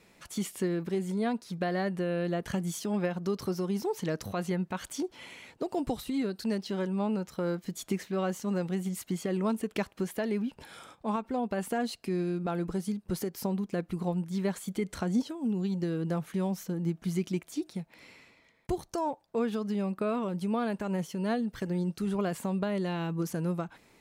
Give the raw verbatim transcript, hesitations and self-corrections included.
Artiste brésilien qui balade la tradition vers d'autres horizons, c'est la troisième partie. Donc on poursuit tout naturellement notre petite exploration d'un Brésil spécial loin de cette carte postale. Et oui, en rappelant en passage que ben, le Brésil possède sans doute la plus grande diversité de traditions, nourrie d'influences des plus éclectiques. Pourtant, aujourd'hui encore, du moins à l'international, prédomine toujours la samba et la bossa nova.